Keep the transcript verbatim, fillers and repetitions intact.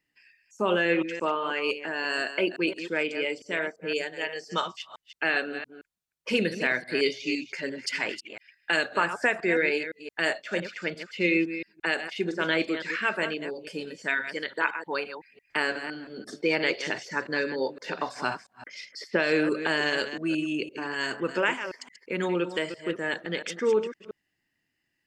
followed by uh, eight weeks radiotherapy, and then as much um, chemotherapy as you can take. Uh, by February uh, twenty twenty-two, uh, she was unable to have any more chemotherapy, and at that point, um, the N H S had no more to offer. So uh, we uh, were blessed in all of this with a, an extraordinary